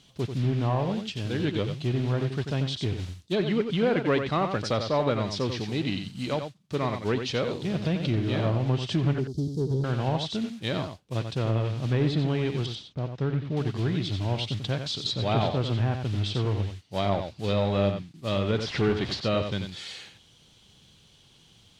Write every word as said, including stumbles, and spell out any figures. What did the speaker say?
with new knowledge and there you go. Getting ready for Thanksgiving. Yeah, you you had a great conference. I saw that on social media. You all put on a great show. Yeah, thank you. Yeah. Uh, almost two hundred people here in Austin. Yeah. But uh, amazingly, it was about thirty-four degrees in Austin, Texas. That wow. just doesn't happen this early. Wow. Well, uh, uh, that's terrific stuff. And